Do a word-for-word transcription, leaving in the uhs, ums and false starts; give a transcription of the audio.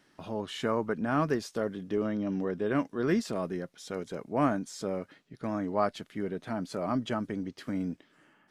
a whole show, but now they started doing them where they don't release all the episodes at once, so you can only watch a few at a time. So I'm jumping between